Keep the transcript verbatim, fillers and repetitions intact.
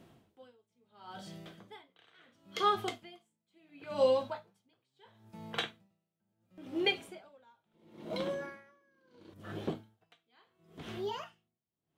boil too hard. Then add half of this to your wet mixture. Mix it all up. Yeah? Yeah.